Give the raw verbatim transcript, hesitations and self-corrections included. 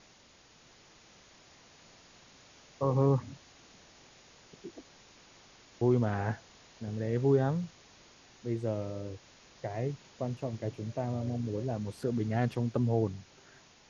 Ừ, vui mà, làm đấy vui lắm. Bây giờ cái quan trọng, cái chúng ta mong muốn là một sự bình an trong tâm hồn,